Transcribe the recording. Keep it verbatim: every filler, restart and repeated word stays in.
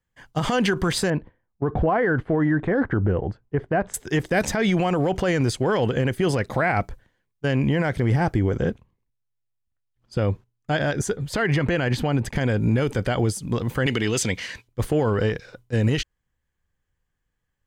one hundred percent required for your character build. If that's if that's how you want to roleplay in this world and it feels like crap, then you're not going to be happy with it. So, I, I, so sorry to jump in. I just wanted to kind of note that that was, for anybody listening, before a, an issue.